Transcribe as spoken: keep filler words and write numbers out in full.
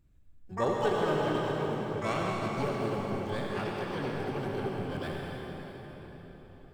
பௌத்தர்களும் பாரதி வித்யாபீடம் போன்ற அறக்கட்டளை நிறுவனங்களும் உள்ளன.